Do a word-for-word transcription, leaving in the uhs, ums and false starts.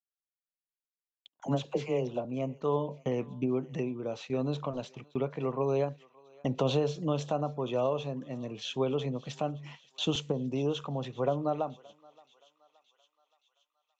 una especie de aislamiento eh, de vibraciones con la estructura que los rodea. Entonces no están apoyados en, en el suelo, sino que están suspendidos como si fueran una lámpara.